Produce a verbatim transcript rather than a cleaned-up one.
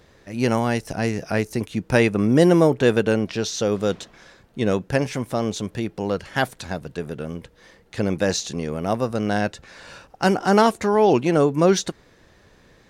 You know, I, I, I think you pay the minimal dividend just so that, you know, pension funds and people that have to have a dividend can invest in you. And other than that, and, and after all, you know, most